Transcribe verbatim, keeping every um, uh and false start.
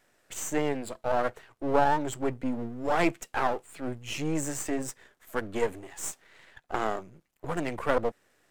sins, our wrongs would be wiped out through Jesus' forgiveness. Um, what an incredible